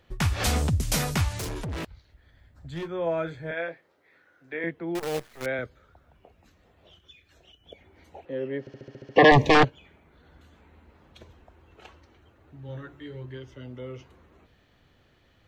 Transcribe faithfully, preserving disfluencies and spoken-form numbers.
जी तो आज है डे टू ऑफ रैप। ये भी बोनट भी हो गए, फेंडर